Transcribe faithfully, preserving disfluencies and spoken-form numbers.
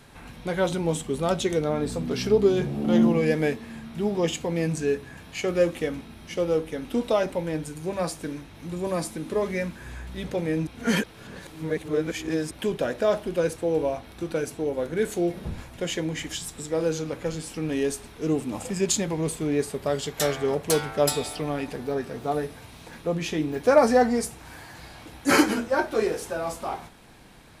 Na każdym mostku znacie, generalnie są to śruby, regulujemy długość pomiędzy siodełkiem, siodełkiem tutaj, pomiędzy dwunastym, dwunastym progiem i pomiędzy tutaj, tak, tutaj jest połowa, tutaj jest połowa gryfu, to się musi wszystko zgadzać, że dla każdej struny jest równo. Fizycznie po prostu jest to tak, że każdy oplot, każda struna i tak dalej, i tak dalej robi się inny. Teraz jak jest, jak to jest teraz tak?